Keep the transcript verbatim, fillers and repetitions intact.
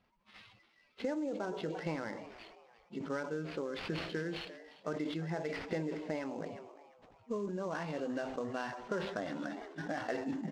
Tell me about your parents, your brothers or sisters, or did you have extended family? Oh no, I had enough of my first family. I didn't,